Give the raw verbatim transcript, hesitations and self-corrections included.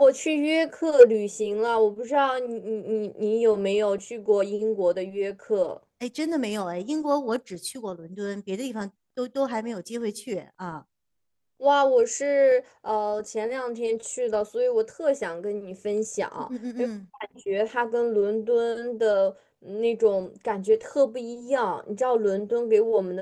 我去约克旅行了，我不知道你你你你有没有去过英国的约克？哎，真的没有哎，英国我只去过伦敦，别的地方都都还没有机会去啊。哇，我是呃前两天去的，所以我特想跟你分享，嗯嗯因为嗯，我感觉它跟伦敦的那种感觉特不一样。你知道伦敦给我们的